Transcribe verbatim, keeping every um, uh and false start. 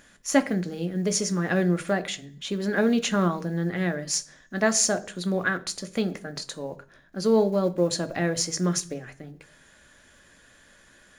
Secondly, and this is my own reflection, she was an only child and an heiress, and as such was more apt to think than to talk, as all well brought up heiresses must be, I think.